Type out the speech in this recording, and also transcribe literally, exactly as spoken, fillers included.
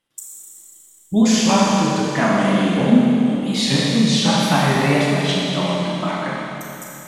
Hoe slagget de kameleon om ynsekten sa foar de rêstmeinsjen tein te pakken?